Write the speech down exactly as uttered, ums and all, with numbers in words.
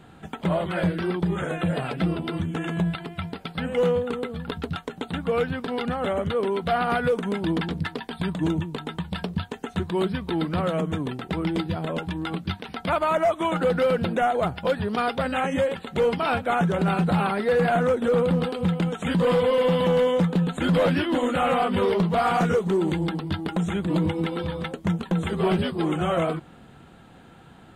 ọmọ ẹlógún ẹrẹ àlówó ní. síkò síkò síkò nọ̀rọ̀ mi ò bá lógun o síkò síkò síkò nọ̀rọ̀ mi ò orí ìjà ọ̀bùrọ̀ bí. babalógun dòdò ń dá wà ó sì máa pẹ́ náyé kò máa ń kájọ láta ayé ẹrójó. síkò síkò síkò nọ̀rọ̀ mi ò bá lógun o síkò síkò síkò nọ̀rọ̀ mi.